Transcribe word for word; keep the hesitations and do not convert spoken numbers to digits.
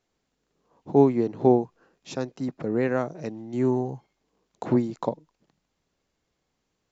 Ho Yuen Hoe Shanti Pereira and Neo Chwee Kok